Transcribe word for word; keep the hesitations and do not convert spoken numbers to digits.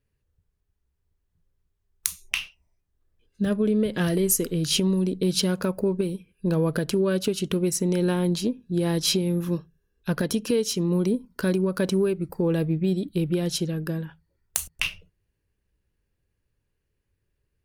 Nabulime aleese ekimuli ekyakakobe nga wakati waakyo kitobese ne langi ya kyenvu. Akati k'ekimuli kali wakati w'ebikoola bibiri ebya kiragala.